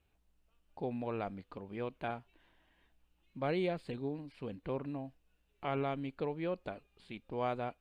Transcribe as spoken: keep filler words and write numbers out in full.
como la microbiota, varía según su entorno a la microbiota situada